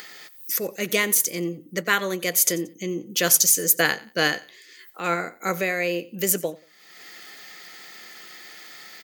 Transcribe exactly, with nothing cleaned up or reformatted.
for against in the battle against in, injustices that that are are very visible.